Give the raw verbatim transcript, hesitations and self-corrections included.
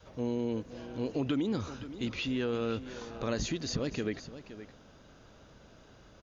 on, on, on domine. Et puis euh, par la suite, c'est vrai qu'avec